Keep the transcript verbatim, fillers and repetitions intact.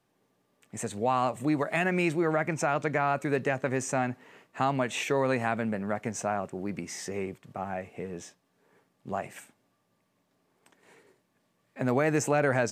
He says, while if we were enemies, we were reconciled to God through the death of his Son, how much surely having been reconciled will we be saved by his life? And the way this letter has